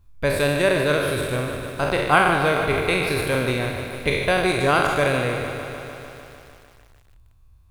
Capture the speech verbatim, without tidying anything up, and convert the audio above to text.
passenger reserve system ਅਤੇ ਅਣਰਿਜ਼ਰਵਡ ticketing system ਦੀਆਂ ਟਿਕਟਾਂ ਦੀ ਜਾਂਚ ਕਰਨ ਲਈ